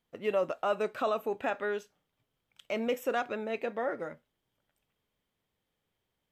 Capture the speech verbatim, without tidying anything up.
you know, the other colorful peppers, and mix it up and make a burger.